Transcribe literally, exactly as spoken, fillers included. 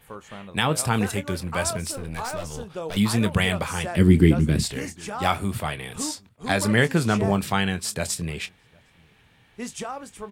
Now it's time to take those investments to the next level by using the brand behind every great investor, Yahoo Finance, as America's number one finance destination. His job is to